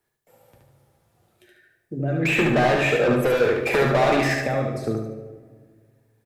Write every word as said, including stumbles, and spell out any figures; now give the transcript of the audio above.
The membership badge of the Kiribati Scouts